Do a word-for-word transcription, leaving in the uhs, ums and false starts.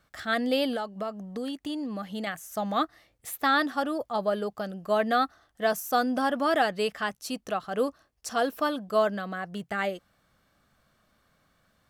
खानले लगभग दुई तिन महिनासम्म स्थानहरू अवलोकन गर्न र सन्दर्भ र रेखाचित्रहरू छलफल गर्नमा बिताए।